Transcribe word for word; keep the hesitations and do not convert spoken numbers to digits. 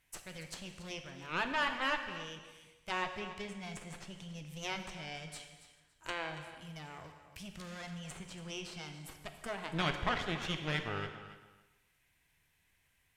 for their cheap labor. Now, I'm not happy that big business is taking advantage of, you know, people in these situations. But go ahead. No, it's partially cheap labor.